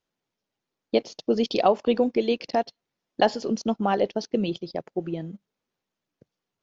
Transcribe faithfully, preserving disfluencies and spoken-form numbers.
Jetzt, wo sich die Aufregung gelegt hat, lass es uns noch mal etwas gemächlicher probieren.